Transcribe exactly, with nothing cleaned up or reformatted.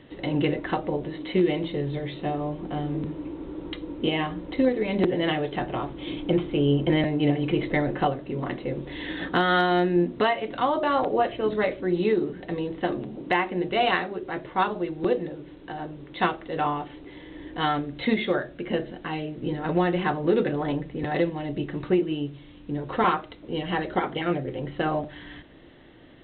and get a couple, just two inches or so. Um, yeah, two or three inches, and then I would tap it off and see. And then, you know, you can experiment with color if you want to. Um, but it's all about what feels right for you. I mean, some back in the day, I would, I probably wouldn't have um, chopped it off um, too short because I, you know, I wanted to have a little bit of length. You know, I didn't want to be completely, you know, cropped. You know, have it cropped down and everything. So.